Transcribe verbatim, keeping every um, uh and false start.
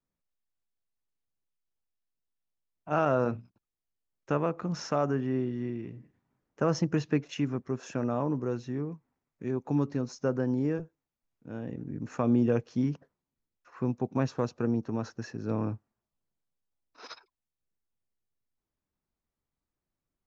Ah, tava cansado de, de- Tava sem perspectiva profissional no Brasil. Eu, como eu tenho cidadania, né, e família aqui, foi um pouco mais fácil para mim tomar essa decisão, né?